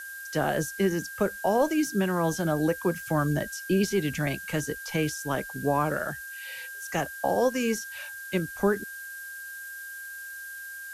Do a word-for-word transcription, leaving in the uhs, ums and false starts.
does is it's put all these minerals in a liquid form that's easy to drink because it tastes like water. It's got all these important